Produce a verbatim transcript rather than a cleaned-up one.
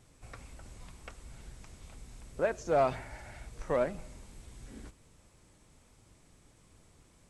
Let's uh, pray.